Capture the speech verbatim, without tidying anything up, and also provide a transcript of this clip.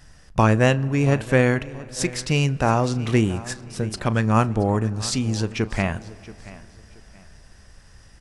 By then we had fared sixteen thousand leagues since coming on board in the seas of Japan.